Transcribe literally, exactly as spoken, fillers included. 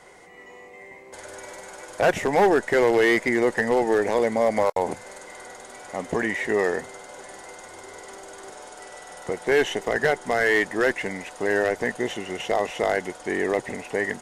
That's from over Kilauea, looking over at Halemaumau, I'm pretty sure. But this, if I got my directions clear, I think this is the south side that the eruption's taking